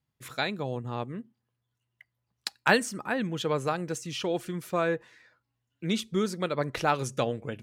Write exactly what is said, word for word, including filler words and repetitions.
reingehauen haben. Alles in allem muss ich aber sagen, dass die Show auf jeden Fall nicht böse gemeint, aber ein klares Downgrade